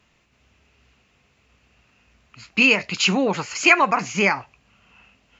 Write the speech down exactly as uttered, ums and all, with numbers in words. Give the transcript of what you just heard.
Сбер, ты чего уже совсем оборзел?